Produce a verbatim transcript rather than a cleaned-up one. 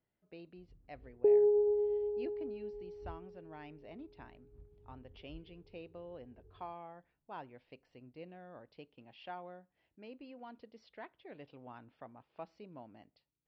babies everywhere. You can use these songs and rhymes anytime, on the changing table, in the car, while you're fixing dinner or taking a shower. Maybe you want to distract your little one from a fussy moment.